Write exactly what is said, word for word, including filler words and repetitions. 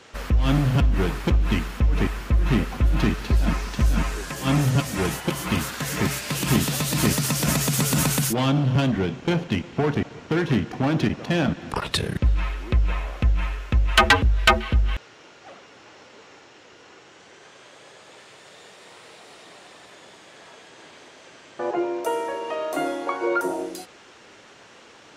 one hundred fifty, forty, thirty, twenty, ten, ten, one hundred fifty, fifty, one hundred fifty, forty, thirty, twenty, ten. Butter.